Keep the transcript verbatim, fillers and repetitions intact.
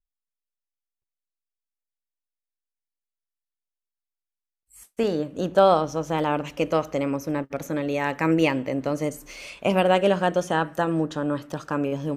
Sí, y todos, o sea, la verdad es que todos tenemos una personalidad cambiante, entonces es verdad que los gatos se adaptan mucho a nuestros cambios de